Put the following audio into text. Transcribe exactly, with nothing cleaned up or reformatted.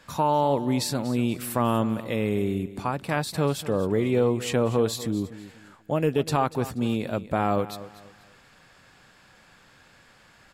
call recently from a podcast host or a radio show host who wanted to talk with me about